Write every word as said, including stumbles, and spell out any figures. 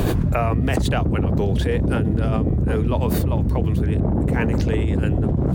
uh, messed up when I bought it, and um, there were a lot of lot of problems with it mechanically, and